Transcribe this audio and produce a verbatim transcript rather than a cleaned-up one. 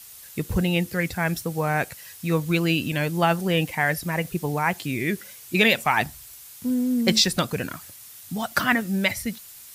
you're putting in three times the work, you're really, you know, lovely and charismatic, people like you, you're going to get fired. Mm. It's just not good enough. What kind of message